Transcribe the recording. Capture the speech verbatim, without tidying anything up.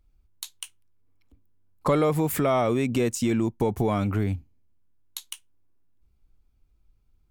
Colorful flower wey get yellow, purple and green.